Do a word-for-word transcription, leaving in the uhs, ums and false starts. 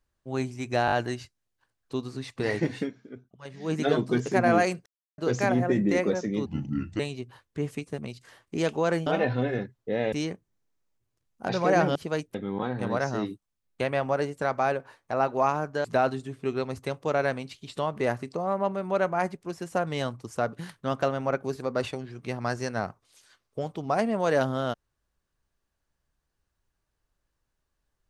ruas ligadas, todos os prédios. Umas ruas Não, ligando tudo. Cara, ela, consegui. in- Cara, Consegui ela entender, integra consegui tudo, entender. entende? Perfeitamente. E agora a gente vai Memória RAM, né? É, ter a acho que é memória RAM, a memória, gente vai ter é memória RAM, memória isso RAM. aí. Que é a memória de trabalho, ela guarda os dados dos programas temporariamente que estão abertos. Então é uma memória mais de processamento, sabe? Não é aquela memória que você vai baixar um jogo e armazenar. Quanto mais memória RAM